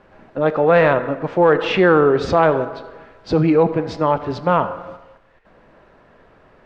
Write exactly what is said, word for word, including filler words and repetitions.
And like a lamb before its shearer is silent, so he opens not his mouth.